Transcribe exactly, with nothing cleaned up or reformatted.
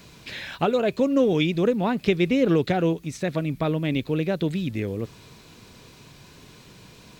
Allora è con noi, dovremmo anche vederlo, caro Stefano Impallomeni, collegato video.